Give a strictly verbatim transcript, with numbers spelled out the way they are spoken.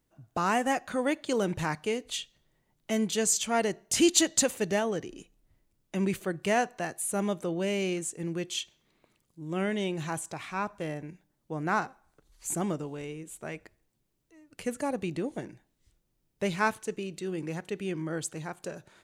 buy that curriculum package and just try to teach it to fidelity. And we forget that some of the ways in which learning has to happen, well, not some of the ways, like kids got to be doing. They have to be doing. They have to be immersed. They have to